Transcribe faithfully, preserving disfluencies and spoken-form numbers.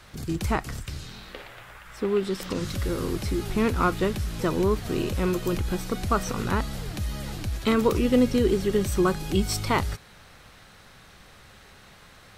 the text. So we're just going to go to parent object double oh three, and we're going to press the plus on that. And what you're going to do is you're going to select each text